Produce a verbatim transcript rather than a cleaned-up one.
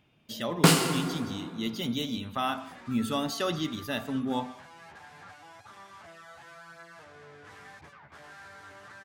小组出局晋级，也间接引发女双消极比赛风波。